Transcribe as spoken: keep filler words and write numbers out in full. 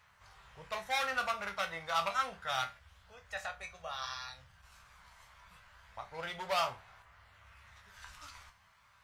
Ku teleponin abang dari tadi, nggak abang angkat. Ku cas H P ku bang. empat puluh ribu bang.